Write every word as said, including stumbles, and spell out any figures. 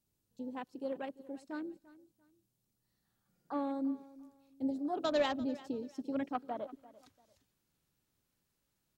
Do you have to get it right the first time? Um, and there's a lot of other avenues too, so if you want to talk about it.